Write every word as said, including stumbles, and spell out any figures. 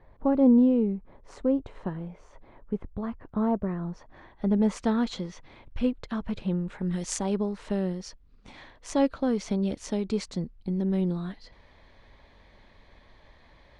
What a new, sweet face, with black eyebrows and the moustaches, peeped up at him from her sable furs, so close and yet so distant in the moonlight.